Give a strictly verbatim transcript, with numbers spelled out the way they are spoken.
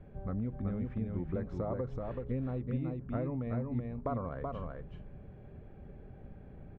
na minha opinião, na minha enfim, opinião, do Black Sabbath, N I B, Iron Man, Iron Man e Paranoid. Paranoid.